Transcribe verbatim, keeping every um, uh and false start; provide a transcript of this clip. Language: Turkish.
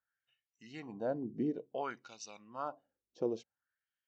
yeniden bir oy kazanma çalışması.